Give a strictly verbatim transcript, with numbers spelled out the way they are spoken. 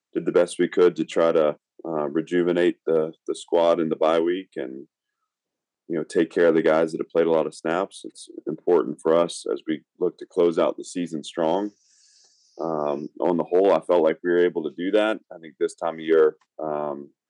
did the best we could to try to uh, rejuvenate the the squad in the bye week and, you know, take care of the guys that have played a lot of snaps. It's important for us as we look to close out the season strong. Um, on the whole, I felt like we were able to do that. I think this time of year, um,